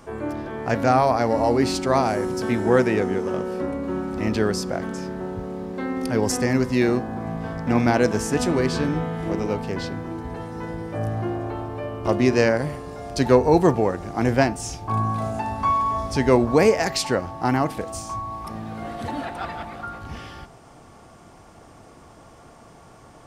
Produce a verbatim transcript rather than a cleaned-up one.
I vow I will always strive to be worthy of your love and your respect. I will stand with you no matter the situation or the location. I'll be there to go overboard on events, to go way extra on outfits.